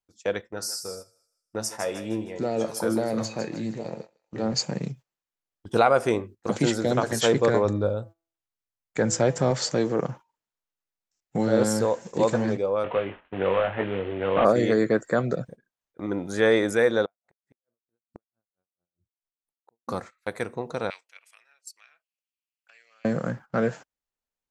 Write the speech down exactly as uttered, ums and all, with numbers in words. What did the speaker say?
بتشارك ناس ناس حقيقيين يعني لا لا أساسا كلها ناس صح؟ حقيقيين لا كلها ناس حقيقيين بتلعبها فين؟ تروح مفيش تنزل كلام تلعب ما في كانش فيه سايبر كلام ولا كان ساعتها في سايبر اه بس و ايه واضح ان كمان جواها كويس جواها حلو يعني جواها اه هي فيه هي كانت جامدة من زي زي اللي كونكر فاكر كونكر أو تعرف عنها اسمها؟ ايوه ايوه عارف